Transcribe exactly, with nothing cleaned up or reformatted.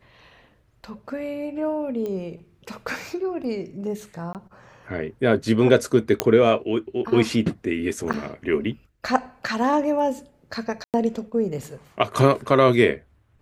得意料理、得意料理ですか？はい。いや、自分が作ってこれはお、お、美味しいあ、って言えそうあ、な料理。か、唐揚げはか、かかなり得意です。あ、か、唐揚げ。